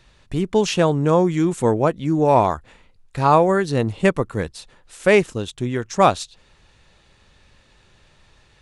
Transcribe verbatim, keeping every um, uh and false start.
People shall know you for what you are, cowards and hypocrites, faithless to your trust.